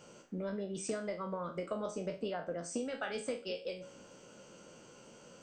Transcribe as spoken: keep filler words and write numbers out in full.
no es mi visión de cómo, de cómo se investiga, pero sí me parece que el